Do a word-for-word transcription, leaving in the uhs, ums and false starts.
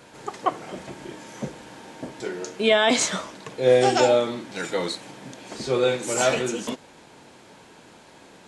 Yeah, I know. And um, there it goes. So then what happens?